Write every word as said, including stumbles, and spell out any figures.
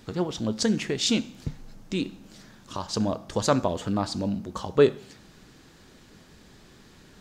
可调补成的正确性。D， 好，什么妥善保存啦、啊，什么母拷贝。